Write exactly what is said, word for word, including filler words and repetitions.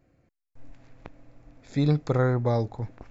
фильм про рыбалку